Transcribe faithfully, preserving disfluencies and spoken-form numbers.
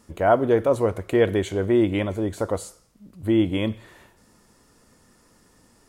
Inkább, ugye itt az volt a kérdés, hogy a végén, az egyik szakasz végén